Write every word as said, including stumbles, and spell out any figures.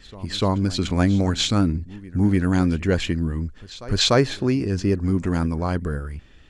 He saw Missus Langmore's son moving around the dressing room precisely as he had moved around the library.